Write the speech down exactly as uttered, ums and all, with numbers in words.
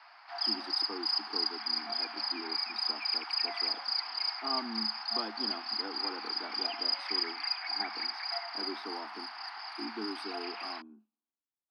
he was exposed to COVID and had to deal with some stuff. That's that's right. Um, but you know, whatever. That that that sort of happens every so often. There's a um,